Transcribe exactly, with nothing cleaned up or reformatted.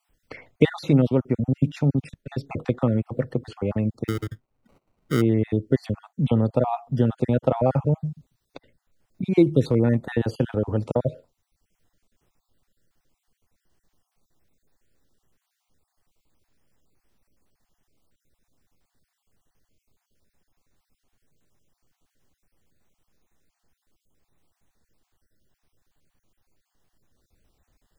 Pero sí nos golpeó mucho, mucho el aspecto económico porque pues obviamente eh, pues yo, yo, no tra- yo no tenía trabajo y pues obviamente a ella se le redujo el trabajo.